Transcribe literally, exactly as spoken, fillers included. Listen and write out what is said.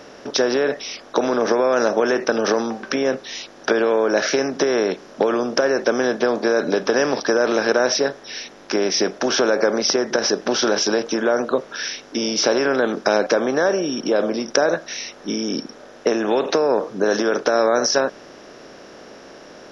Ayer, cómo nos robaban las boletas, nos rompían, pero la gente voluntaria también le, tengo que dar, le tenemos que dar las gracias, que se puso la camiseta, se puso la celeste y blanco, y salieron a, a caminar y, y a militar, y el voto de La Libertad Avanza.